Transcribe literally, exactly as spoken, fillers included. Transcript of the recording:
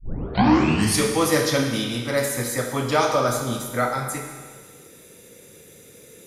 Gli si oppose a Cialdini per essersi appoggiato alla sinistra anziché